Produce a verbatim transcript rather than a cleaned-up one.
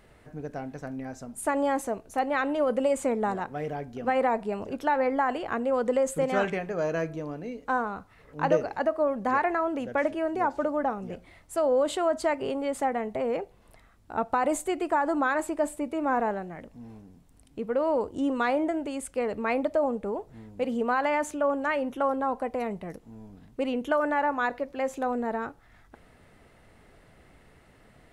ఆధ్యాత్మికత అంటే సన్యాసం సన్యాసం సన్యా అన్ని వదిలేసి వెళ్ళాలా వైరాగ్యం వైరాగ్యం ఇట్లా వెళ్ళాలి అన్ని వదిలేస్తేనే అంటే వైరాగ్యం అని అదొక అదొక ధారణ ఉంది ఇప్పటికీ ఉంది అప్పుడు కూడా ఉంది సో ఓషో వచ్చాక ఏం చేశాడంటే పరిస్థితి కాదు మానసిక స్థితి మారాలన్నాడు ఇప్పుడు ఈ మైండ్ని తీసుకె మైండ్తో ఉంటూ మీరు హిమాలయాస్లో ఉన్నా ఇంట్లో ఉన్నా ఒకటే అంటాడు మీరు ఇంట్లో ఉన్నారా మార్కెట్ ప్లేస్లో ఉన్నారా